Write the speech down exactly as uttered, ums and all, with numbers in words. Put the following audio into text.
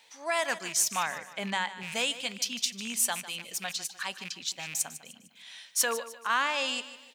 incredibly smart in that they can teach me something as much as I can teach them something. So I